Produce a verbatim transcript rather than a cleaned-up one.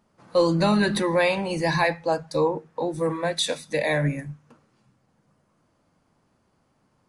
Although the terrain is a high plateau over much of the area.